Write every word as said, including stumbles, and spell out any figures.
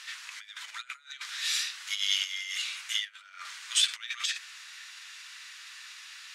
medio como la radio, y, y a la, no sé, por ahí de noche